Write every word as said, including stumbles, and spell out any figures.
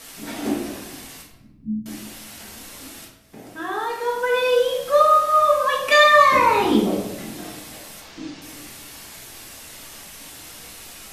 Ah,頑張れ、いい子。もう一回。